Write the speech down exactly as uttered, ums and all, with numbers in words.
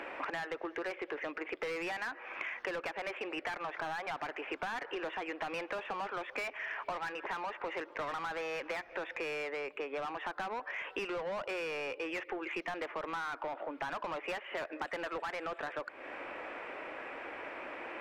General de Cultura, Institución Príncipe de Viana, que lo que hacen es invitarnos cada año a participar, y los ayuntamientos somos los que organizamos pues el programa de, de actos que, de, que llevamos a cabo, y luego eh, ellos publicitan de forma conjunta, ¿no? Como decías, va a tener lugar en otras localidades.